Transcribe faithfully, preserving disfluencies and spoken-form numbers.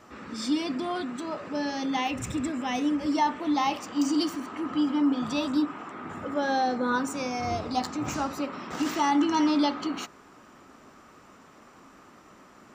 ये दो जो लाइट्स की जो वायरिंग, ये आपको लाइट्स इजीली फिफ्टी रुपीज़ में मिल जाएगी वहाँ से इलेक्ट्रिक शॉप से। ये फ़ैन भी मैंने इलेक्ट्रिक